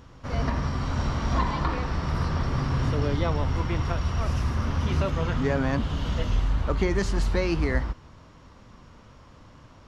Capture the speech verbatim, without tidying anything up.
So uh, yeah, well, we'll be in touch. Peace out, brother. Yeah, man. Okay, okay, this is Faye here.